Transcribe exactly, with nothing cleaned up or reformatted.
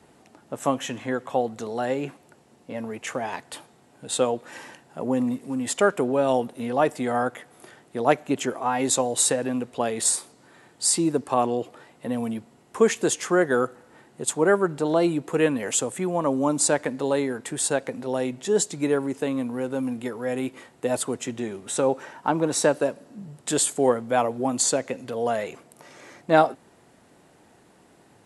a function here called delay and retract. So uh, when, when you start to weld, you light the arc, you like to get your eyes all set into place, see the puddle, and then when you push this trigger, it's whatever delay you put in there. So if you want a one second delay or a two second delay just to get everything in rhythm and get ready, that's what you do. So I'm going to set that just for about a one second delay. Now,